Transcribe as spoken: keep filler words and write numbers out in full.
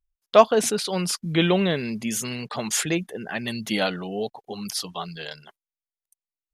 Doch ist es uns gelungen, diesen Konflikt in einen Dialog umzuwandeln.